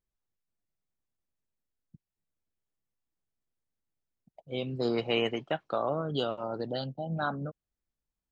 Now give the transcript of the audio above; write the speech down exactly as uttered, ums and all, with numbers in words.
Em thì hè thì chắc cỡ giờ thì đang tháng năm đúng